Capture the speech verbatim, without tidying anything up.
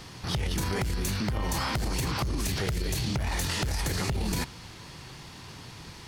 Yeah, you baby, no, no, you're groovy, baby. Back, let's take a move.